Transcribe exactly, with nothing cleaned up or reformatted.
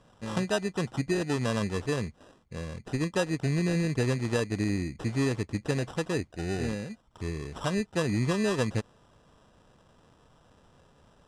한 가지 좀 기대해볼 만한 것은 예, 지금까지 국민의힘 대선 주자들이 지지율에서 뒷전에 쳐져 있고 예. 그 상위권 윤석열 검찰